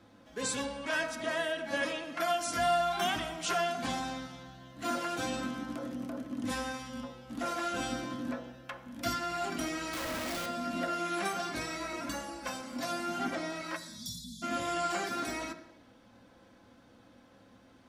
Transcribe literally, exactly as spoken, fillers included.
به صورت گرد در این پس من امشب